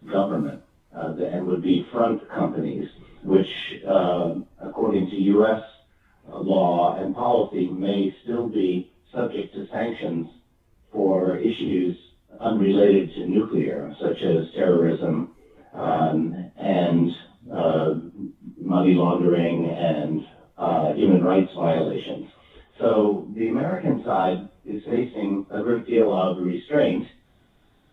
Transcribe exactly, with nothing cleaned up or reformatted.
government uh, and would be front companies, which, uh, according to U S law and policy, may still be subject to sanctions for issues unrelated to nuclear, such as terrorism um, and uh, money laundering and uh, human rights violations. So the American side is facing a great deal of restraint